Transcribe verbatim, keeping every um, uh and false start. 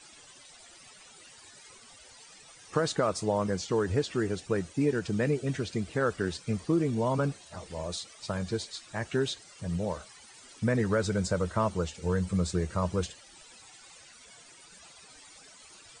Prescott's long and storied history has played theater to many interesting characters, including lawmen, outlaws, scientists, actors, and more. Many residents have accomplished or infamously accomplished